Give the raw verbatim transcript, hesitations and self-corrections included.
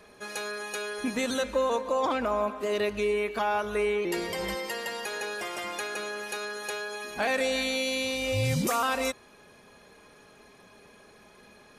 दिल को कोणों करगे खाली, अरे बारी